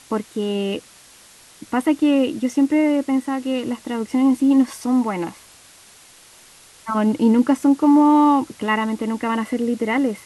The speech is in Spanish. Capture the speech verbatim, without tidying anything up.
porque pasa que yo siempre pensaba que las traducciones en sí no son buenas. No, y nunca son como, claramente nunca van a ser literales,